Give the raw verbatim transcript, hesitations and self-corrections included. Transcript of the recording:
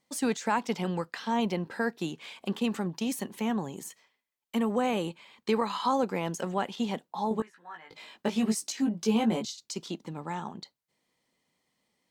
who attracted him were kind and perky and came from decent families. In a way, they were holograms of what he had always wanted, but he was too damaged to keep them around.